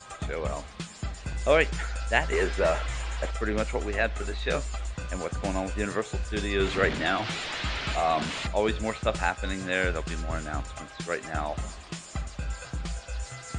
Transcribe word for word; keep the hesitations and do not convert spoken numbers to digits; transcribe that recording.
So, well. All right. That is, uh, that's pretty much what we had for this show and what's going on with Universal Studios right now. Um, always more stuff happening there. There'll be more announcements right now.